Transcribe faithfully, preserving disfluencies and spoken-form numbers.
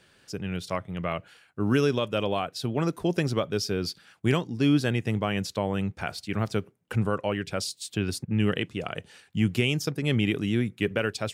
and was talking about. I really love that a lot. So one of the cool things about this is we don't lose anything by installing Pest. You don't have to convert all your tests to this newer A P I. You gain something immediately. You get better test